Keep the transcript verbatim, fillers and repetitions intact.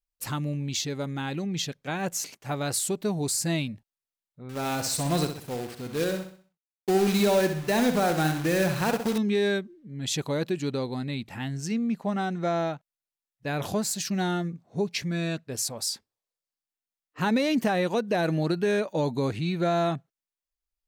تموم میشه و معلوم میشه قتل توسط حسین و ساناز اتفاق افتاده، اولیاء دم پرونده هر کدوم یه شکایت جداگانه‌ای تنظیم میکنن و درخواستشون هم حکم قصاص. همه این تحقیقات در مورد آگاهی و